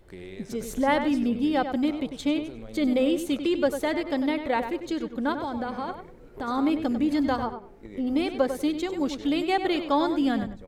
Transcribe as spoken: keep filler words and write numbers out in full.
जिसलै बी मिगी अपने पिच्छें चेन्नई सिटी बस्सै दे कन्नै ट्रैफिक च रुकना पौंदा हा तां में कंबी जंदा हा। इ'नें बस्सें च मुश्कलें गै ब्रेकां होंदियां न।